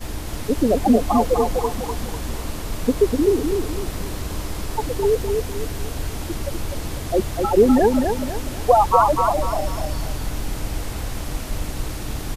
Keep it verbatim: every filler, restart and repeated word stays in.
This is a cool outfit. This is me. I, I didn't know. Well, I